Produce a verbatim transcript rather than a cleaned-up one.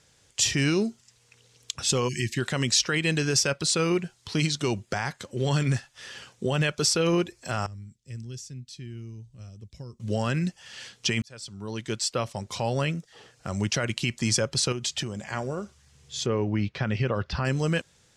two. So if you're coming straight into this episode, please go back one one episode um, and listen to uh, the part one. James has some really good stuff on calling. Um, we try to keep these episodes to an hour, so we kind of hit our time limit.